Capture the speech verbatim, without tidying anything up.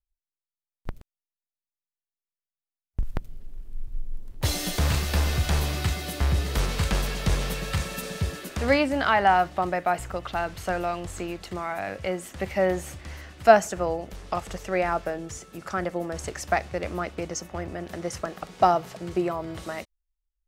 The reason I love Bombay Bicycle Club, So Long, See You Tomorrow is because, first of all, after three albums, you kind of almost expect that it might be a disappointment, and this went above and beyond my